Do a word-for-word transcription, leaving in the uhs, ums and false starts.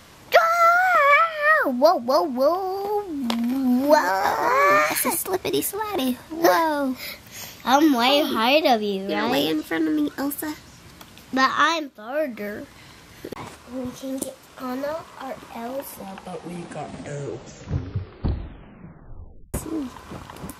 Whoa, whoa, whoa, whoa. It's a slippity slidey. Whoa. I'm way oh, ahead of you, You're right? way in front of me, Elsa. But I'm further. We can get Anna or Elsa. But we got Elsa. See.